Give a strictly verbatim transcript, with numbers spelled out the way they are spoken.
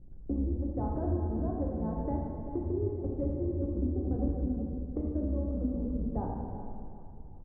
तुं'दी पशाका गी पूरा करने आस्तै फिटनेस एक्सेसरी तुक दी मदद कीती ते संदोख महसूस कीता।